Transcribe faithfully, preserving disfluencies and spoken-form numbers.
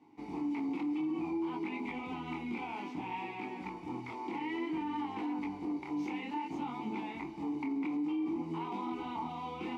I think you'll understand. And I say that something. I wanna hold